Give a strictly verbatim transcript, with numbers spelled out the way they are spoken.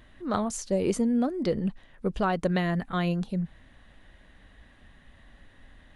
"Master is in London," replied the man, eyeing him.